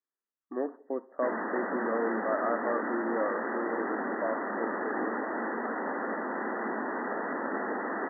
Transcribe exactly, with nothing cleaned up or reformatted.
Multiple top stations owned by iHeartMedia are affiliated with Fox Sports Radio.